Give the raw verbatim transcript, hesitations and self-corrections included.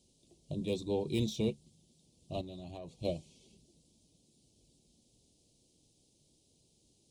and just go insert, and then I have hair.